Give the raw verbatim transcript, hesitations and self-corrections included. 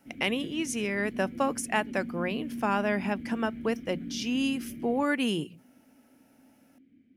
any easier, the folks at the Grainfather have come up with the G forty.